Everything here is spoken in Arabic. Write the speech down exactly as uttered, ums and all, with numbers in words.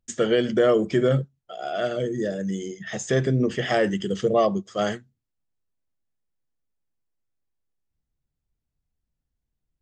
استغل ده وكده. آه يعني حسيت انه في حاجة كده، في رابط، فاهم؟